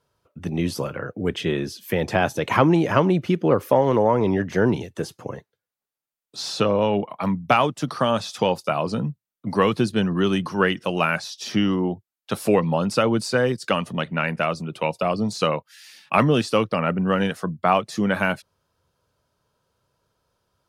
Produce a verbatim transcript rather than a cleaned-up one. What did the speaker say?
the newsletter, which is fantastic. How many how many people are following along in your journey at this point? So I'm about to cross twelve thousand. Growth has been really great the last two to four months, I would say. It's gone from like nine thousand to twelve thousand. So I'm really stoked on it. I've been running it for about two and a half